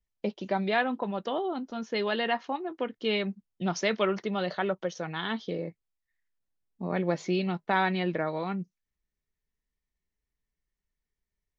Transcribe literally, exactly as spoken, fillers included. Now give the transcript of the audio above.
Es que cambiaron como todo, entonces igual era fome porque, no sé, por último dejar los personajes o algo así, no estaba ni el dragón.